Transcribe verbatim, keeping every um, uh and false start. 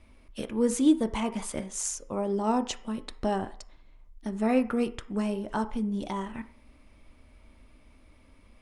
It was either Pegasus or a large white bird, a very great way up in the air.